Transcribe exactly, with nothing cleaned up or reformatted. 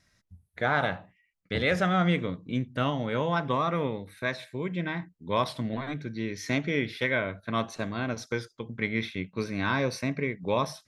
Cara, beleza, meu amigo? Então, eu adoro fast food, né? Gosto muito de sempre chega final de semana, as coisas que eu tô com preguiça de cozinhar, eu sempre gosto.